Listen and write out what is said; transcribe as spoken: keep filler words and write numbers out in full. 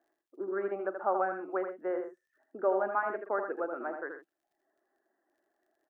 reading the poem with this goal in mind. Of course, it wasn't my first